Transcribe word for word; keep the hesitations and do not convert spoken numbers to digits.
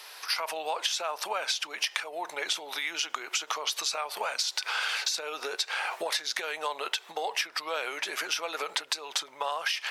TravelWatch Southwest, which coordinates all the user groups across the Southwest, so that what is going on at Morchard Road, if it's relevant to Dilton Marsh,